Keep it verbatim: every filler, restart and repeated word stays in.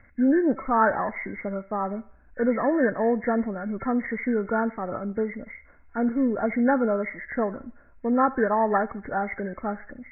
You needn't cry, Elsie, said her father. It is only an old gentleman who comes to see your grandfather on business, and who, as he never notices children, will not be at all likely to ask any questions.